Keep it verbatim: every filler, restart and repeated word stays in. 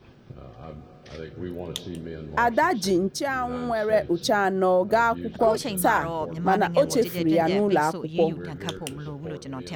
Adaji ncha nwere ucha no ga akwụkwọ taa mana o chefuru ya n'ụlọ akwụkwọ.